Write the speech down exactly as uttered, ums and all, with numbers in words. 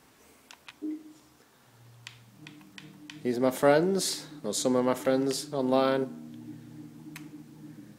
These are my friends, or some of my friends online.